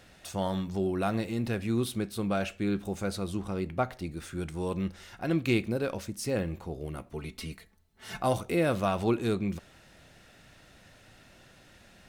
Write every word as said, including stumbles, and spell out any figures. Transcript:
Form, wo lange Interviews mit zum Beispiel Professor Sucharit Bhakdi geführt wurden, einem Gegner der offiziellen Corona-Politik. Auch er war wohl irgendwann